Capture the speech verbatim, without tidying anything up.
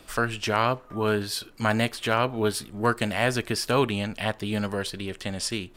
first job was, my next job was working as a custodian at the University of Tennessee.